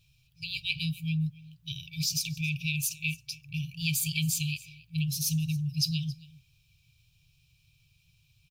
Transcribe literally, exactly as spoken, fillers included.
I know from uh, our sister broadcast at uh, E S C Insight, and also some other work as well.